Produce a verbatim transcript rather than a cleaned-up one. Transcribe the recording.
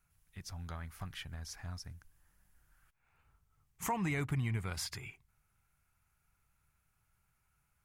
its ongoing function as housing. From the Open University.